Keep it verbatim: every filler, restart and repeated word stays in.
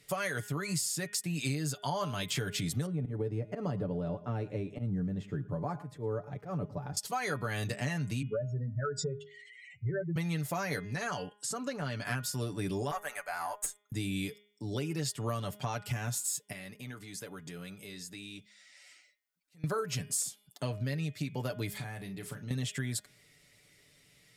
Fire three sixty is on, my churchies. Million here with you. M I L L I A N, your ministry provocateur, iconoclast, firebrand, and the resident heretic here at Dominion Fire. Now, something I'm absolutely loving about the latest run of podcasts and interviews that we're doing is the convergence of many people that we've had in different ministries